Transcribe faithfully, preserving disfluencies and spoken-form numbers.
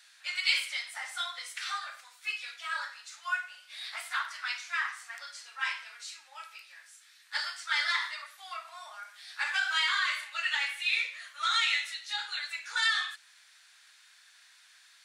In the distance, I saw this colorful figure galloping toward me. I stopped in my tracks and I looked to the right. There were two more figures. I looked to my left. There were four more. I rubbed my eyes and what did I see? Lions and jugglers and clowns.